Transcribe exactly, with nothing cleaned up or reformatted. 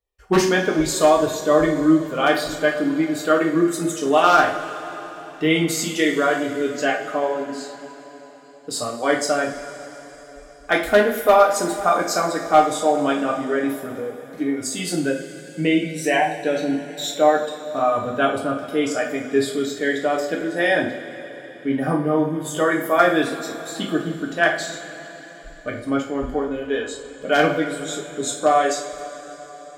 which meant that we saw the starting group that I've suspected would be the starting group since July. Dame, C J Rodney Hood, Zach Collins, Hassan Whiteside. I kind of thought, since it sounds like Pau Gasol might not be ready for the beginning of the season, that maybe Zach doesn't start, uh, but that was not the case. I think this was Terry Stotts' tip of his hand. We now know who the starting five is. It's a secret he protects, like it's much more important than it is. But I don't think this was a surprise.